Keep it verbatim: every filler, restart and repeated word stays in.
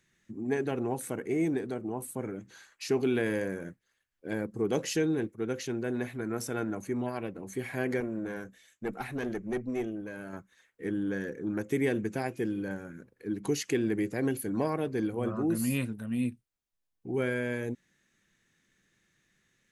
نقدر نوفر ايه؟ نقدر نوفر شغل برودكشن. البرودكشن ده ان احنا مثلا لو في معرض او في حاجه ن- نبقى احنا اللي بنبني ال- ال- الماتيريال بتاعه ال- الكشك اللي بيتعمل في المعرض اللي هو آه، البوث. جميل جميل. و